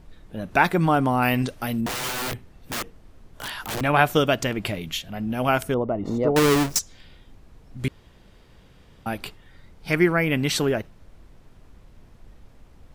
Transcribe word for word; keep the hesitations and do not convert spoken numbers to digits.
But in the back of my mind, I know, I know how I feel about David Cage, and I know how I feel about his yep. stories. Like, Heavy Rain initially, I